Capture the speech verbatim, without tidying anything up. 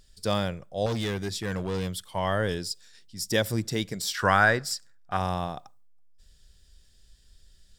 done all year this year in a Williams car is he's definitely taken strides. Uh,